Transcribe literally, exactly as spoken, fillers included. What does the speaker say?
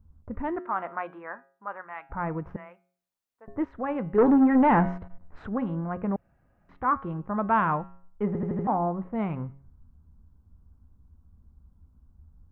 "Depend upon it, my dear," Mother Magpie would say, "that this way of building your nest, swinging like an stocking from a bough, is all the thing."